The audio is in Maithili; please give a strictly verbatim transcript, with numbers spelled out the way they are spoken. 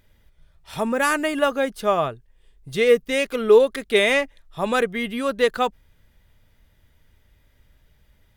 हमरा नहि लगैत छल जे एतेक लोककेँ हमर वीडियो देखब पसिन्न हेतैक।